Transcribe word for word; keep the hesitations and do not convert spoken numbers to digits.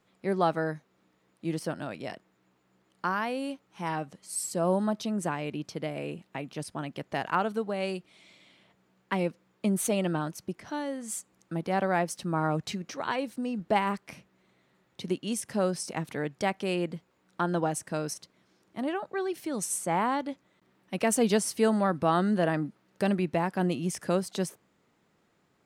your lover. You just don't know it yet. I have so much anxiety today. I just want to get that out of the way. I have insane amounts because my dad arrives tomorrow to drive me back to the East Coast after a decade on the West Coast. And I don't really feel sad. I guess I just feel more bummed that I'm going to be back on the East Coast just